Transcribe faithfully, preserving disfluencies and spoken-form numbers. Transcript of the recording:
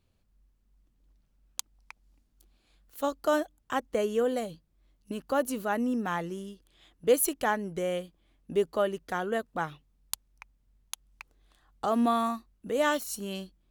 Fɔ́kɔ átɛ́yɔ́lɛ ni Côte-d'Ivoire ní Mali bésikandɛ bekɔli kalúɛ́ kpa. Ɔmɔ béyafien